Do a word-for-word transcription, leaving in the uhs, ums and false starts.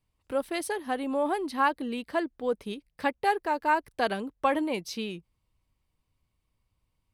Professor Harimohan झाक लिखल पोथी खट्टर काकाक तरङ्ग पढ़ने छी।